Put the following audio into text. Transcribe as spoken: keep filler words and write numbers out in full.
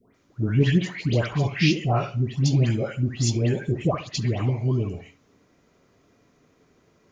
Le viaduc qui la franchit à Lutingen-Lutingen est particulièrement renommé.